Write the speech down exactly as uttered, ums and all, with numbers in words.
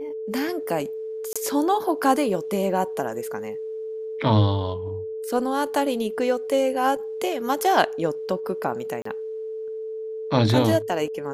なんかその他で予定があったらですかね。ああ。そのあたりに行く予定があって、まあじゃあ寄っとくかみたいなあ、じゃ感じだあ、ったら行きます。